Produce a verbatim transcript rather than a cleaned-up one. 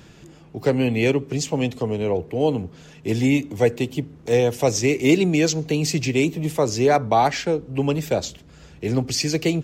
O caminhoneiro, principalmente o caminhoneiro autônomo, ele vai ter que é, fazer, ele mesmo tem esse direito de fazer a baixa do manifesto. Ele não precisa que a